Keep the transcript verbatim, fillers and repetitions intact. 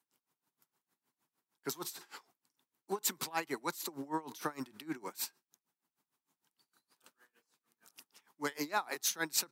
Because what's, what's implied here? What's the world trying to do to us? Well, yeah, it's trying to separate